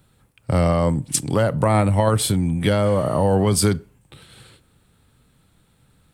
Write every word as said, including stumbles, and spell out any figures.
um, let Bryan Harsin go, or was it